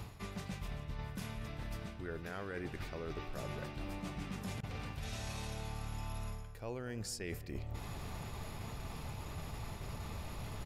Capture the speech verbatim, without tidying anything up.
We are now ready to color the project. Coloring safety.